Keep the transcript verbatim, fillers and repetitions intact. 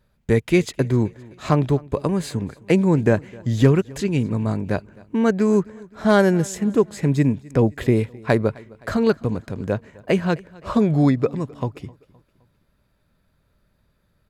Package ꯑꯗꯨ ꯍꯥꯡꯗꯣꯛꯄ ꯑꯃꯁꯨꯡ ꯑꯩꯉꯣꯟꯗ ꯌꯧꯔꯛꯇ꯭ꯔꯤꯉꯩ ꯃꯃꯥꯡꯗ ꯃꯗꯨ ꯍꯥꯟꯅꯅ ꯁꯦꯝꯗꯣꯛ-ꯁꯦꯝꯖꯤꯟ ꯇꯧꯈ꯭ꯔꯦ ꯍꯥꯏꯕ ꯈꯪꯂꯛꯄ ꯃꯇꯝꯗ ꯑꯩꯍꯥꯛ ꯍꯪꯒꯣꯏꯕ ꯑꯃ ꯐꯥꯎꯈꯤ ꯫